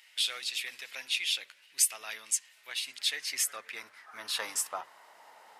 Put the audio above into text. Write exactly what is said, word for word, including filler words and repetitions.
że Ojciec Święty Franciszek, ustalając właśnie trzeci stopień męczeństwa,